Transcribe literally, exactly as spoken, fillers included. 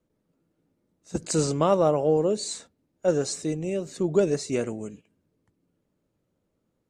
Tetteẓmaḍ ar ɣur-s, ad as-tiniḍ tugi ad as-yerwel.